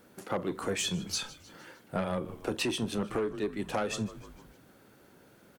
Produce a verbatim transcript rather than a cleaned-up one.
Public questions. Uh, petitions and approved deputation.